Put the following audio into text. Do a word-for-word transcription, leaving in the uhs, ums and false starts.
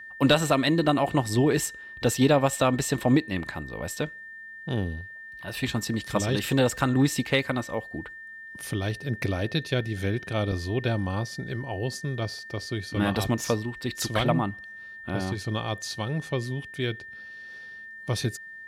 Und dass es am Ende dann auch noch so ist, dass jeder was da ein bisschen von mitnehmen kann, so, weißt du? Hm. Das finde ich schon ziemlich krass. Und ich finde, das kann Louis C K kann das auch gut. Vielleicht entgleitet ja die Welt gerade so dermaßen im Außen, dass, dass durch so eine naja, dass Art man versucht, sich Zwang, zu klammern. Ja, dass ja. durch so eine Art Zwang versucht wird, was jetzt